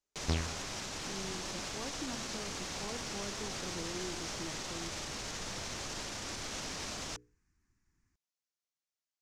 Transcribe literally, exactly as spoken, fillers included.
За кой смъртта, за кой е твоето определение за смъртта?